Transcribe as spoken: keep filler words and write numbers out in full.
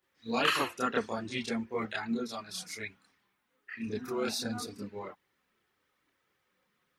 Life of that a bungee jumper dangles on a string, in the truest sense of the word.